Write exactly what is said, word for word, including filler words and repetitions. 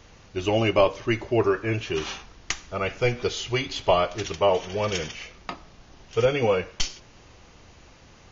is only about three quarter inches, and I think the sweet spot is about one inch. But anyway,